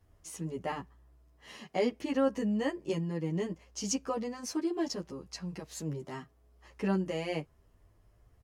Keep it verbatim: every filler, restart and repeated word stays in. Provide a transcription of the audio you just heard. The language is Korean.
있습니다. 엘피로 듣는 옛 노래는 지직거리는 소리마저도 정겹습니다. 그런데